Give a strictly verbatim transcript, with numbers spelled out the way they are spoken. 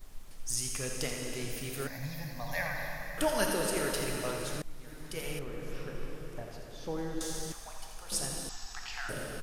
Zika, dengue fever, and even malaria. Don't let those irritating bugs ruin your day or your trip. That's Sawyer's twenty percent.